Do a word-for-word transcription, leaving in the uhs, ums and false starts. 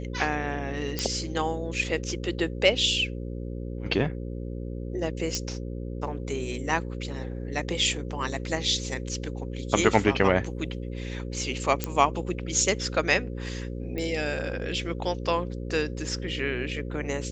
Euh, sinon, je fais un petit peu de pêche. OK. La pêche dans des lacs ou bien la pêche bon, à la plage, c'est un petit peu compliqué. Un peu Il faut compliqué, avoir ouais. beaucoup de... Il faut avoir beaucoup de biceps quand même. Mais euh, je me contente de, de ce que je, je connais